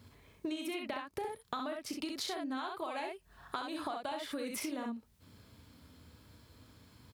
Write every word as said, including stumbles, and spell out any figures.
নিজের ডাক্তার আমার চিকিৎসা না করায় আমি হতাশ হয়েছিলাম।